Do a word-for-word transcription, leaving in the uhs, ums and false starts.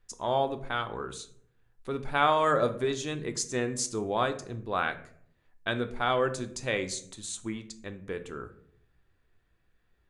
all the powers. For the power of vision extends to white and black, and the power to taste to sweet and bitter.